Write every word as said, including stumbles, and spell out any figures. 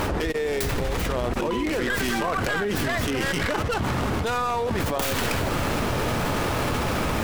Hey, Voltron. Oh, you get fucked. I made you cheat. No, we'll be fine.